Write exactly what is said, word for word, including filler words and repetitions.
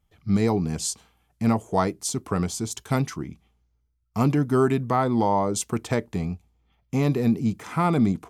maleness in a white supremacist country, undergirded by laws protecting and an economy